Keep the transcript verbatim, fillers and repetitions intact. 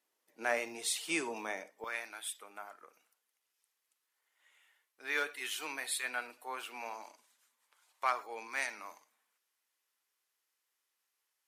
να ενισχύουμε ο ένας τον άλλον. Διότι ζούμε σε έναν κόσμο παγωμένο,